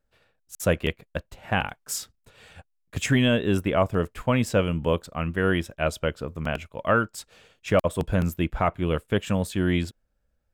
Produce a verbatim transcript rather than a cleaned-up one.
psychic attacks. Katrina is the author of twenty-seven books on various aspects of the magical arts. She also pens the popular fictional series